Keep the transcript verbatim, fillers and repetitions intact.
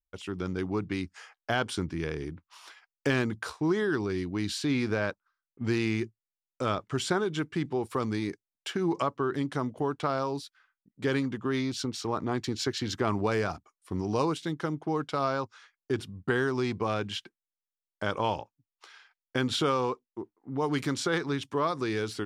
faster than they would be absent the aid. And clearly we see that the uh, percentage of people from the two upper income quartiles getting degrees since the nineteen sixties has gone way up. From the lowest income quartile, it's barely budged at all. And so what we can say, at least broadly, is there